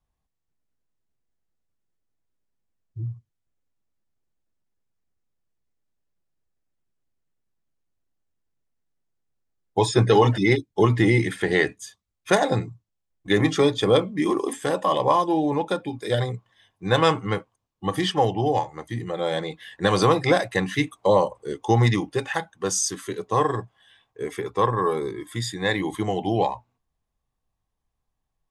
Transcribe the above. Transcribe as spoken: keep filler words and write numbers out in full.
بص انت قلت ايه قلت ايه افيهات فعلا. جايبين شويه شباب بيقولوا افيهات على بعض ونكت وبت... يعني. انما م... ما فيش موضوع ما في ما انا يعني انما زمان لا كان فيك اه كوميدي وبتضحك بس في اطار في اطار في سيناريو وفي موضوع.